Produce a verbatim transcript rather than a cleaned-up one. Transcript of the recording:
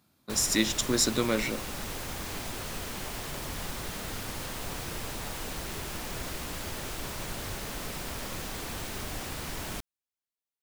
C'était, je trouvais ça dommage.